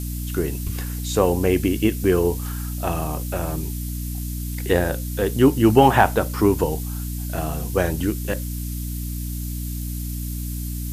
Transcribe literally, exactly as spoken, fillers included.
screen. So maybe it will uh, um, yeah, uh, you, you won't have the approval uh, when you uh,